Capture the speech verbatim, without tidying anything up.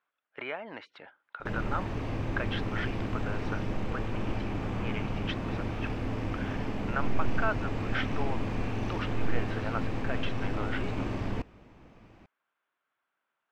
реальности, когда нам качество жизни пытаются подменить нереалистичную задачу. Нам показывают, что то, что является для нас качественной жизнью,